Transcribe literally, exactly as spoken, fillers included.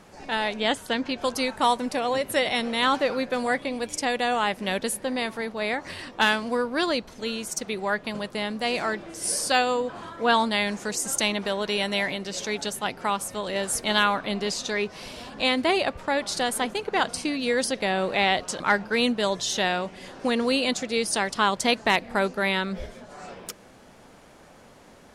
Uh, yes, some people do call them toilets, and now that we've been working with Toto, I've noticed them everywhere. Um, we're really pleased to be working with them. They are so well known for sustainability in their industry, just like Crossville is in our industry. And they approached us, I think about two years ago at our Green Build show when we introduced our Tile Take Back program